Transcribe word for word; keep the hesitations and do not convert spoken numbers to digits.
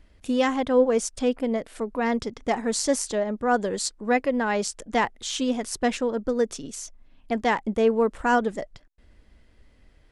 Tia had always taken it for granted that her sister and brothers recognized that she had special abilities, and that they were proud of it.